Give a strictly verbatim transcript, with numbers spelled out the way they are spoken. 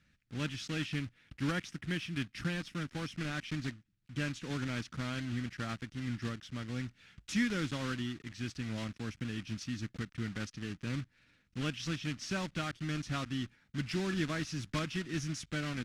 The legislation directs the Commission to transfer enforcement actions against organized crime, human trafficking, and drug smuggling to those already existing law enforcement agencies equipped to investigate them. The legislation itself documents how the majority of ICE's budget isn't spent on